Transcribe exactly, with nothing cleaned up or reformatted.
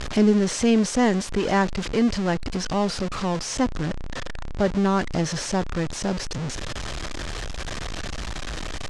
and in the same sense the active intellect is also called separate, but not as a separate substance.